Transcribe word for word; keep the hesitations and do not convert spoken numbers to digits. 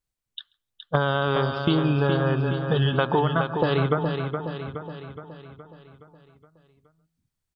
آه في ال- ال- اللاجونة تقريبا.